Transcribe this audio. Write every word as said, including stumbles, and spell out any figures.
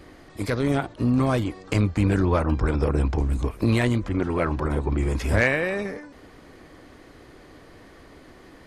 En Cataluña no hay, en primer lugar, un problema de orden público, ni hay, en primer lugar, un problema de convivencia. ¿Eh?